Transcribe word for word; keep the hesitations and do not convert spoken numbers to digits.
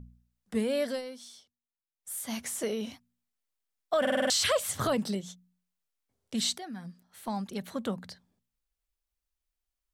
bärig, sexy oder scheißfreundlich. Die Stimme formt ihr Produkt.